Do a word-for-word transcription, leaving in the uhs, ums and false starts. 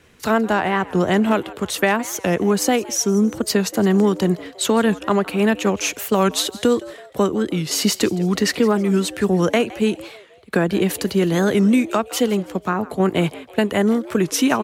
Migranter er blevet anholdt på tværs af U S A siden protesterne mod den sorte amerikaner George Floyds død brød ud i sidste uge. Det skriver nyhedsbureauet A P. Det gør de efter, de har lavet en ny optælling på baggrund af blandt andet politiafdelingen